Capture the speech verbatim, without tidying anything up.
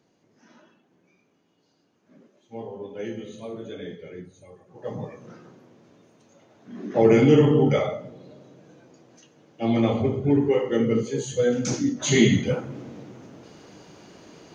ಸುಮಾರು ಒಂದು ಐದು ಸಾವಿರ ಜನ ಇದ್ದಾರೆ, ಐದು ಸಾವಿರ ಕುಟುಂಬಗಳು. ಅವರೆಲ್ಲರೂ ಕೂಡ ನಮ್ಮನ್ನು ಹೃತ್ಪೂರ್ವಕ ಬೆಂಬಲಿಸಿ ಸ್ವಯಂ ಇಚ್ಛೆಯಿಂದ